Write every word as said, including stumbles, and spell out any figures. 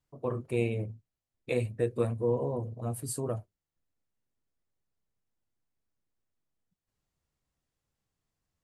porque este, tengo una fisura.